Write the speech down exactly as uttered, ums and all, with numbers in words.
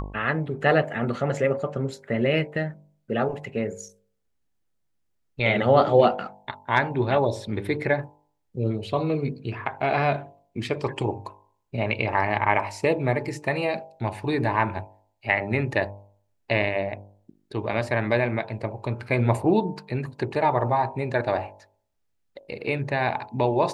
عنده ثلاث عنده خمس لعيبه خط النص، ثلاثه بيلعبوا ارتكاز. يعني يعني هو هو هو عنده هوس بفكرة ومصمم يحققها بشتى الطرق، يعني ع- على حساب مراكز تانية المفروض يدعمها. يعني إن أنت آه تبقى مثلا، بدل ما أنت ممكن كان المفروض إنك كنت بتلعب أربعة اتنين تلاتة واحد، أنت بوظت